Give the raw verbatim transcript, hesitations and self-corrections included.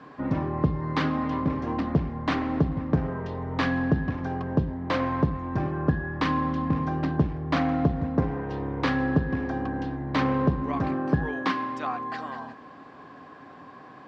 rocket pro dot com